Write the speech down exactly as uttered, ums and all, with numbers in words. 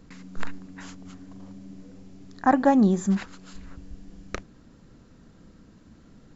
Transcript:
организм